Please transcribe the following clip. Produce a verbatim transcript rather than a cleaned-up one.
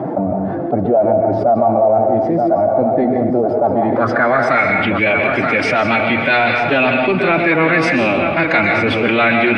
Perjuangan bersama melawan ISIS sangat penting untuk stabilitas kawasan. Juga bekerjasama kita dalam kontraterorisme akan terus berlanjut.